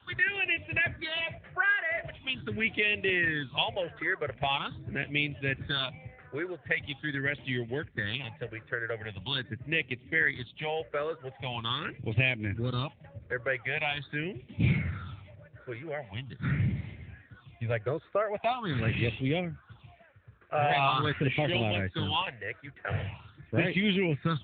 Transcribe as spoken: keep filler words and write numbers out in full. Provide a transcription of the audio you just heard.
we doing? It's an F B I Friday, which means the weekend is almost here, but upon us. And that means that uh, we will take you through the rest of your workday until we turn it over to the Blitz. It's Nick, it's Barry, it's Joel, fellas. What's going on? What's happening? What up? Everybody good, I assume? Well, you are winded. He's like, don't start without me. I'm like, yes, we are. Uh, all the way to the parking lot, what's going on, Nick? You tell me. Right. As usual,